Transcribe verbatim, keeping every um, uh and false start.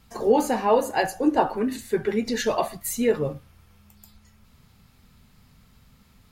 Große Haus als Unterkunft für britische Offiziere.